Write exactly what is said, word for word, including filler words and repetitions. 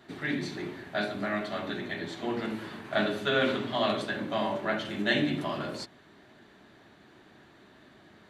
previously as the Maritime Dedicated Squadron, and a third of the pilots that embarked were actually Navy pilots.